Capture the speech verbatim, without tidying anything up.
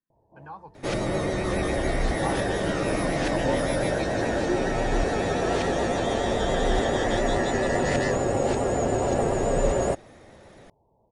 A novelty.